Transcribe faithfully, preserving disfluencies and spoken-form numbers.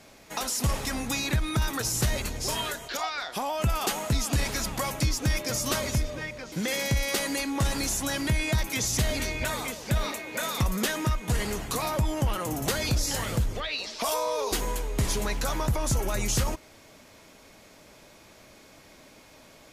I'm smoking weed in my Mercedes. Hold up, these niggas broke, these niggas lazy. Man, they money slim, they actin' shady. I'm in my brand new car, who wanna race? Oh, bitch, you ain't call my phone, so why you show?